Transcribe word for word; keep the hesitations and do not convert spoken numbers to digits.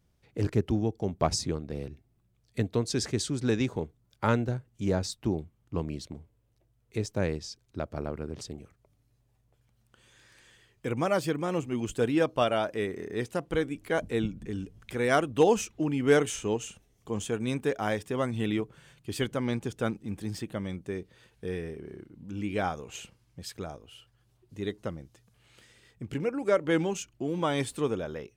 el que tuvo compasión de él. Entonces Jesús le dijo: anda y haz tú lo mismo. Esta es la palabra del Señor. Hermanas y hermanos, me gustaría para eh, esta prédica el, el crear dos universos concernientes a este evangelio que ciertamente están intrínsecamente eh, ligados, mezclados directamente. En primer lugar, vemos un maestro de la ley.